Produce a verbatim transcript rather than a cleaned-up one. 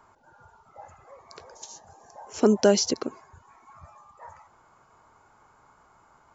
фантастика